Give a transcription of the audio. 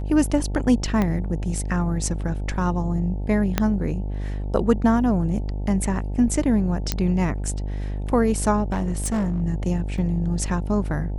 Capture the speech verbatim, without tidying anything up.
He was desperately tired with these hours of rough travel and very hungry, but would not own it and sat considering what to do next, for he saw by the sun that the afternoon was half over.